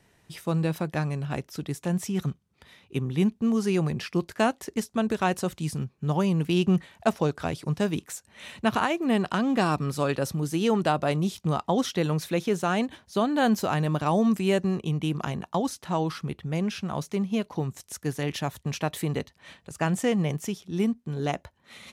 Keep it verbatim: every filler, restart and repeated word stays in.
sich von der Vergangenheit zu distanzieren. Im Lindenmuseum in Stuttgart ist man bereits auf diesen neuen Wegen erfolgreich unterwegs. Nach eigenen Angaben soll das Museum dabei nicht nur Ausstellungsfläche sein, sondern zu einem Raum werden, in dem ein Austausch mit Menschen aus den Herkunftsgesellschaften stattfindet. Das Ganze nennt sich Linden Lab.